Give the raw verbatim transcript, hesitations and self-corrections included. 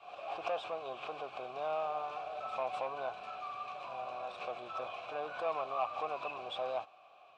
kita harus menginput tentunya form-formnya. Nah, seperti itu. Setelah itu menu akun atau menu saya.